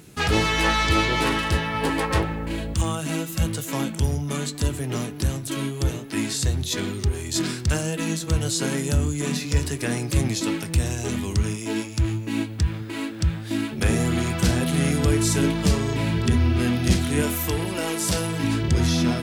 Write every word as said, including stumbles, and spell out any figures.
I have had to fight almost every night down throughout these centuries. That is when I say, oh yes, yet again, can you stop the cavalry? Mary Bradley waits at home in the nuclear fallout zone. Wish I